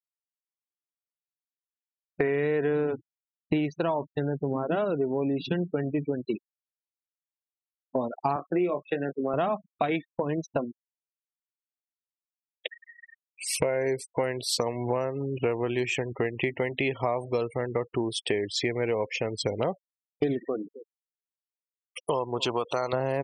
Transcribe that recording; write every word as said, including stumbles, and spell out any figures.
फिर तीसरा ऑप्शन है तुम्हारा रिवॉल्यूशन ट्वेंटी ट्वेंटी और आखिरी ऑप्शन है तुम्हारा फाइव पॉइंट सम five point someone, revolution twenty twenty, half girlfriend और टू स्टेट्स। ये मेरे ऑप्शंस है ना? बिल्कुल। और मुझे बताना है